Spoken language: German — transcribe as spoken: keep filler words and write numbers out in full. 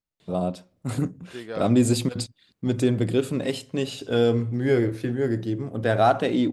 Rat. Da Digga. haben die sich mit, mit den Begriffen echt nicht ähm, Mühe, viel Mühe gegeben. Und der Rat der